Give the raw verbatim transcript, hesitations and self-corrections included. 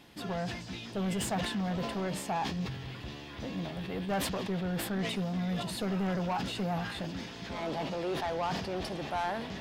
Where there was a section where the tourists sat, and you know, that's what we were referred to, and we were just sort of there to watch the action. And I believe I walked into the bar